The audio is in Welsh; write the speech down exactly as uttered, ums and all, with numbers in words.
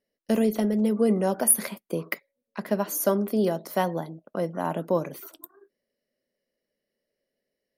Yr oeddem yn newynog a sychedig, ac yfasom ddiod felen oedd ar y bwrdd.